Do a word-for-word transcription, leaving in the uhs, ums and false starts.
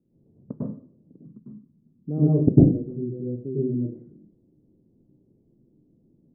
Now, I think that's pretty much